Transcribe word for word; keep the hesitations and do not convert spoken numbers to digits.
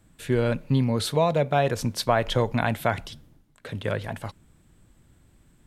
für Nemo Swore dabei. Das sind zwei Token einfach, die könnt ihr euch einfach